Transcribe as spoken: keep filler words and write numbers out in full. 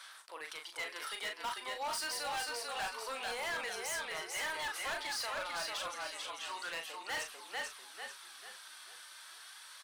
Pour le capitaine de frégate Marc Moreau, ce sera donc la première, mais aussi la dernière fois qu'il sera les gens du jour de la fête.